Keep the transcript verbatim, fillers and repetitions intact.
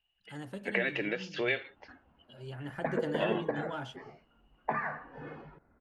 انا فاكر ان فكانت الناس وهي يعني حد كان قال لي ان هو عشان